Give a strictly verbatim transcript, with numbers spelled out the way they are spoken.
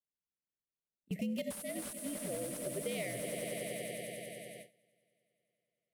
You can get a sense he holds over there.